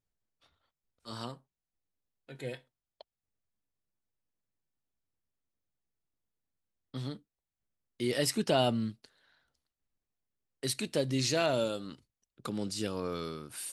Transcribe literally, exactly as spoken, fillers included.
Ah, ok. Mhm. Et est-ce que t'as, hum, est-ce que t'as déjà, euh, comment dire,